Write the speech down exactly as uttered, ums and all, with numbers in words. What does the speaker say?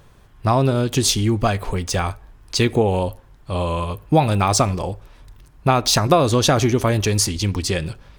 然后呢就骑 U-Bike 回家，结果呃忘了拿上楼，那想到的时候下去就发现 Jency 已经不见了，